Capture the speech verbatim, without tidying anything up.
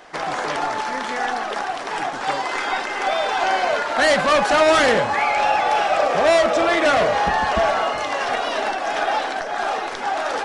Hey, folks, how are you? Hello, Toledo.